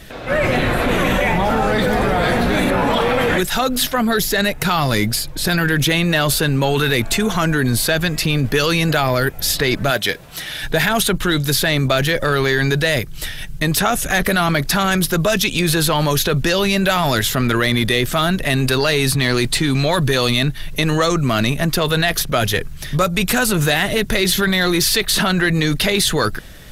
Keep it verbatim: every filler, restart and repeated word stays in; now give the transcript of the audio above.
With hugs from her Senate colleagues, Senator Jane Nelson molded a two hundred seventeen billion dollars state budget. The House approved the same budget earlier in the day. In tough economic times, the budget uses almost a billion dollars from the rainy day fund and delays nearly two more billion in road money until the next budget. But because of that, it pays for nearly six hundred new caseworkers.